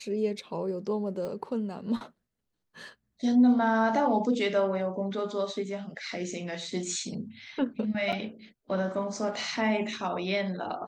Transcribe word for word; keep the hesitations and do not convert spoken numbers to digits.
失业潮有多么的困难吗？真的吗？但我不觉得我有工作做是一件很开心的事情，因为我的工作太讨厌了。